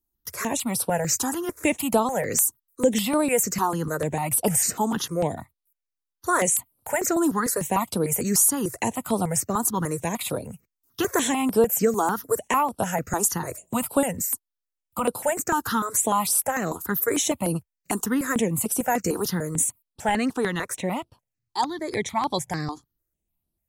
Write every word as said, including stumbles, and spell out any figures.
cashmere sweater starting at fifty dollars, luxurious Italian leather bags, and so much more. Plus, Quince only works with factories that use safe, ethical, and responsible manufacturing. Get the high-end goods you'll love without the high price tag with Quince. Go to quince.com slash style for free shipping and three hundred sixty-five day returns. Planning for your next trip? Elevate your travel style